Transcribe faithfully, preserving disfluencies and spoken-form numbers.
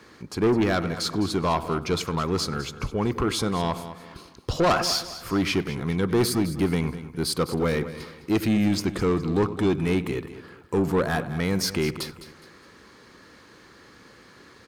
Today we have an exclusive offer just for my listeners, twenty percent off plus free shipping. I mean, they're basically giving this stuff away if you use the code LOOKGOODNAKED over at Manscaped.